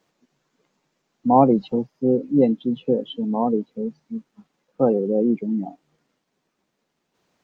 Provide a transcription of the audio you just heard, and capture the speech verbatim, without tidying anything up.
毛里求斯艳织雀是毛里求斯特有的一种鸟。